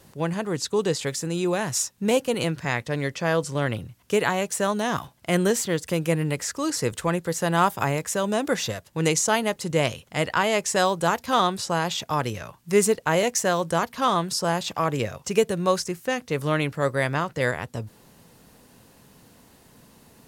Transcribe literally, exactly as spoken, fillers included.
one hundred school districts in the U S Make an impact on your child's learning. Get I X L now. And listeners can get an exclusive twenty percent off I X L membership when they sign up today at IXL.com slash audio. Visit IXL.com slash audio to get the most effective learning program out there at the